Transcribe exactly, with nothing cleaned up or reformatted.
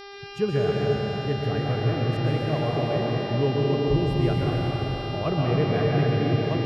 چل گیا کہ ڈرائیور نے مشترکہ آٹو میں لوگوں کو ٹھوس دیا تھا اور میرے بیٹھنے کے لیے بہت